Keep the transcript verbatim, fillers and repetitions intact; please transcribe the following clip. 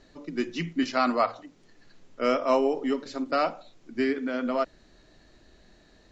de jeep nishaan waaxli au yo kisamta de nawa